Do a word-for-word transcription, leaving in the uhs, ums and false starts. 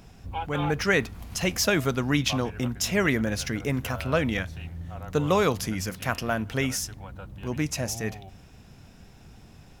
When Madrid takes over the regional Interior Ministry in Catalonia, the loyalties of Catalan police will be tested.